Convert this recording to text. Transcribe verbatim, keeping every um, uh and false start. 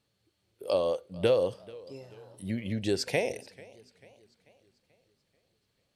Uh, duh. Yeah. You you just can't.